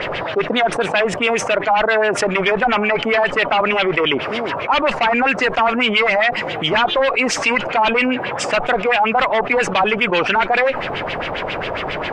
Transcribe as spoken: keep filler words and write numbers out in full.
इतनी एक्सरसाइज की सरकार से निवेदन हमने किया है, चेतावनियां भी दे ली। अब फाइनल चेतावनी ये है, या तो इस शीतकालीन सत्र के अंदर ओपीएस बहाली की घोषणा करे